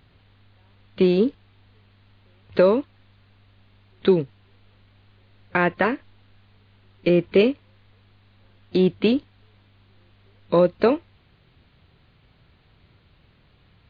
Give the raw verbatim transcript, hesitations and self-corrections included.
Ти, то, ту. Ата, ете, ити, ото,